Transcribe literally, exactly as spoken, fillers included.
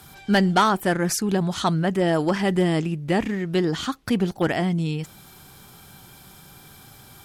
من بعث الرسول محمدا وهدى للدرب الحق بالقرآن